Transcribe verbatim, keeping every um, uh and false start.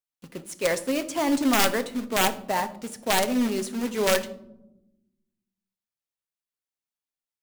He could scarcely attend to Margaret, who brought back disquieting news from the George.